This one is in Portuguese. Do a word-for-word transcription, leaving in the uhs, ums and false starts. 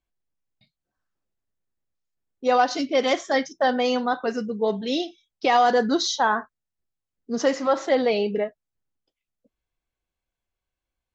E eu acho interessante também uma coisa do Goblin, que é a hora do chá. Não sei se você lembra.